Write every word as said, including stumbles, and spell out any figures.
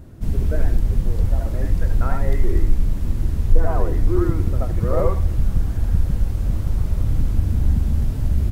Descent for combination at nine A B. Charlie through Sunken Road.